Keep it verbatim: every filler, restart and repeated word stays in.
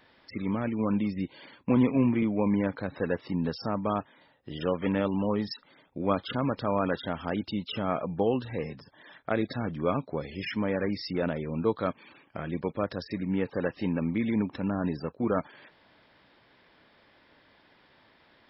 mjasiriamali wa ndizi mwenye umri wa miaka thelathini na saba Jovenel Moise wa chama tawala cha Haiti cha Bald Heads alitajwa kwa heshima ya rais anayeondoka alipopata asilimia thelathini na mbili nukta nane za kura